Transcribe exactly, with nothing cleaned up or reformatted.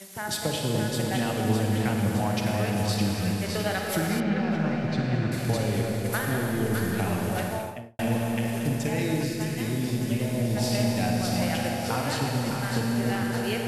especially now that we're in kind of the March Madness season. For you, you had an opportunity to play four years in college. And in today's league, you don't see that as much. Obviously,